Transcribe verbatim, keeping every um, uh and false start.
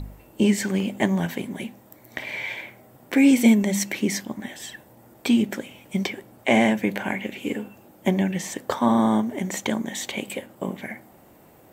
easily and lovingly. Breathe in this peacefulness deeply into every part of you and notice the calm and stillness take it over.